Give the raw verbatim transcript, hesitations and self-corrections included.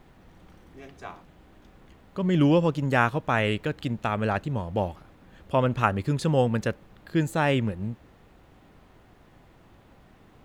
เนื่องจากก็ไม่รู้ว่าพอกินยาเข้าไปก็กินตามเวลาที่หมอบอกพอมันผ่านไปครึ่งชั่วโมงมันจะขึ้นไส้เหมือน